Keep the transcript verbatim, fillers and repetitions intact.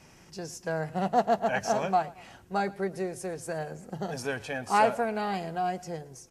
Just our Excellent. my, my producer says. Is there a chance? Eye uh, for an eye in iTunes.